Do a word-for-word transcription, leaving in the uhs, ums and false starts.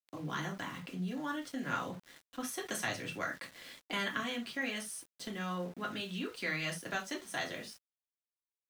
a while back, and you wanted to know how synthesizers work. And I am curious to know what made you curious about synthesizers.